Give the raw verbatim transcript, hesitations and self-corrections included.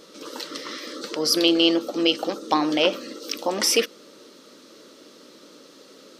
os meninos comer com pão, né? Como se